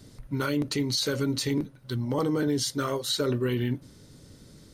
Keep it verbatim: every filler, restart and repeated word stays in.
nineteen seventeen, the monument is now celebrating